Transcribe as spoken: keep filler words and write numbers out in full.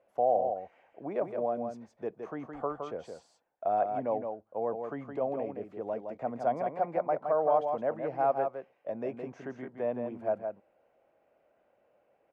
fall, we have ones that pre-purchase, uh, you know, or pre-donate, if you like, to come and say, I'm going to come get my car washed whenever you have it, and they contribute then. We've had